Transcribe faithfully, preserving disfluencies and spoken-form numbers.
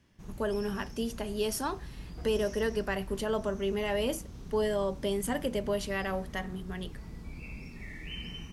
conozco algunos artistas y eso, pero creo que para escucharlo por primera vez puedo pensar que te puede llegar a gustar mismo, Nico.